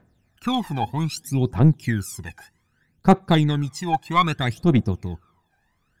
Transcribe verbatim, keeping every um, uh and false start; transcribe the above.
恐怖の本質を探求すべく各界の道を極めた人々と